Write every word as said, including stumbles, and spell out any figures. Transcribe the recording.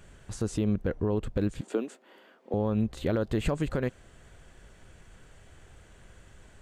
Was ist das hier mit Road to Battlefield fünf? Und ja Leute, ich hoffe, ich kann euch